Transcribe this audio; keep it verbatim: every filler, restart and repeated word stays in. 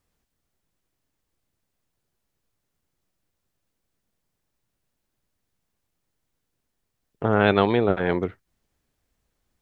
Ah, não me lembro.